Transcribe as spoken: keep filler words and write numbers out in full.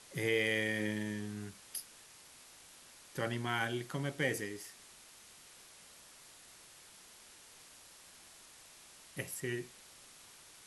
Eh, ¿Tu animal come peces? Ese,